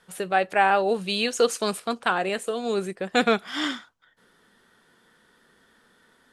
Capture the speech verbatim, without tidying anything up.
Você vai pra ouvir os seus fãs cantarem a sua música.